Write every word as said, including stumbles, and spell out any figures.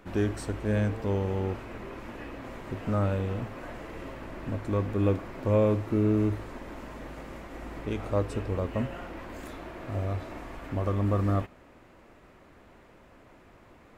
देख सकें तो कितना है ये, मतलब लगभग एक हाथ से थोड़ा कम। मॉडल नंबर में आप